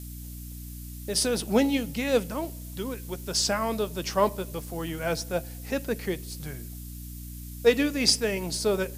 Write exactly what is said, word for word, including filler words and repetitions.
It says, when you give, don't do it with the sound of the trumpet before you as the hypocrites do. They do these things so that